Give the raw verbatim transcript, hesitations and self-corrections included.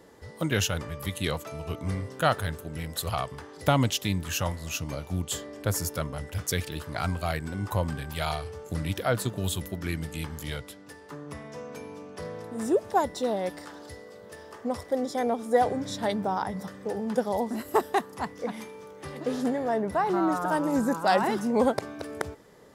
Und er scheint mit Vicky auf dem Rücken gar kein Problem zu haben. Damit stehen die Chancen schon mal gut, dass es dann beim tatsächlichen Anreiten im kommenden Jahr wohl nicht allzu große Probleme geben wird. Super, Jack. Noch bin ich ja noch sehr unscheinbar einfach hier oben drauf. Ich nehme meine Beine nicht dran, ich sitze einfach nur.